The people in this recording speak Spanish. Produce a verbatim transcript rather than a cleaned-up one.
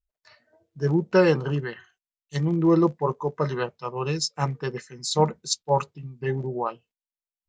Debuta en River, en un duelo por Copa Libertadores ante Defensor Sporting de Uruguay.